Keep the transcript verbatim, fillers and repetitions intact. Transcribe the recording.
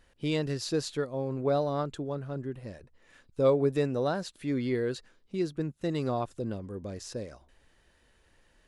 He and his sister own well on to one hundred head, though within the last few years he has been thinning off the number by sale.